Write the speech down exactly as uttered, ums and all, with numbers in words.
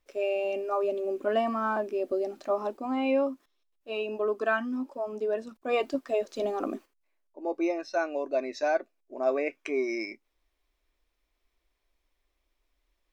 que no había ningún problema, que podíamos trabajar con ellos e involucrarnos con diversos proyectos que ellos tienen ahora mismo. ¿Cómo piensan organizar una vez que